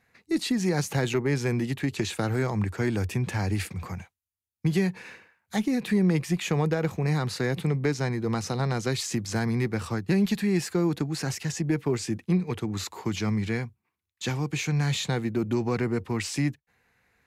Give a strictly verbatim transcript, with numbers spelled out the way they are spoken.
یه چیزی از تجربه زندگی توی کشورهای آمریکای لاتین تعریف میکنه. میگه اگه توی مکزیک شما در خونه همسایه‌تون رو بزنید و مثلا ازش سیب زمینی بخواید یا اینکه توی ایستگاه اتوبوس از کسی بپرسید این اتوبوس کجا میره، جوابشو نشنوید و دوباره بپرسید،